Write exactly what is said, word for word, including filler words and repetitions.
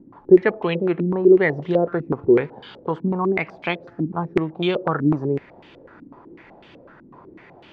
फिर जब twenty eighteen में ये लोग एस बी आर पे शिफ्ट हुए तो उसमें इन्होंने एक्सट्रैक्ट पूछना शुरू किए और रीजनिंग